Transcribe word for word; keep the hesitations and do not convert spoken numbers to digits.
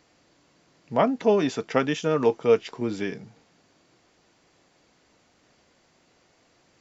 Mantou is a Traditional Local Cuisine